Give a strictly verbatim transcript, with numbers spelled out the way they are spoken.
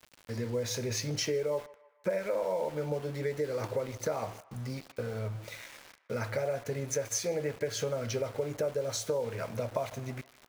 e devo essere sincero, però a mio modo di vedere la qualità di eh, la caratterizzazione dei personaggi, la qualità della storia da parte di